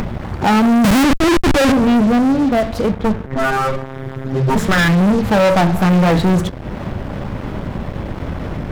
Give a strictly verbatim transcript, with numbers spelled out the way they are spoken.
Um, the reason that it took this time for Pakistan versus